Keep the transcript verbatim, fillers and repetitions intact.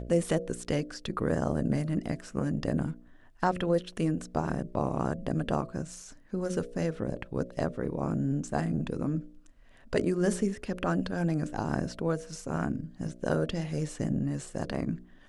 They set the steaks to grill and made an excellent dinner, after which the inspired bard Demodocus, who was a favorite with everyone, sang to them. But Ulysses kept on turning his eyes towards the sun, as though to hasten his setting,